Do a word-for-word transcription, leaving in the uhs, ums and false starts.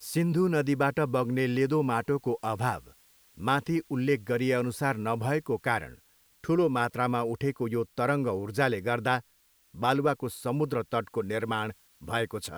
सिन्धु नदीबाट बग्ने लेदो माटोको अभाव, माथि उल्लेख गरिएअनुसार नभएको कारण ठुलो मात्रामा उठेको यो तरङ्ग ऊर्जाले गर्दा बालुवाको समुद्र तटको निर्माण भएको छ।